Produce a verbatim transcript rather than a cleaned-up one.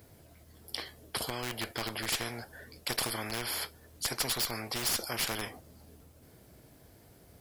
trois rue du Parc du Chêne, quatre-vingt-neuf, sept cent soixante-dix à Challex